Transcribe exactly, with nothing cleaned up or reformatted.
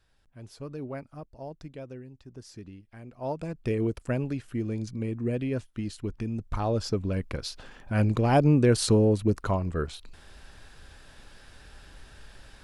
And so they went up all together into the city, and all that day with friendly feelings made ready a feast within the palace of Lycus, and gladdened their souls with converse.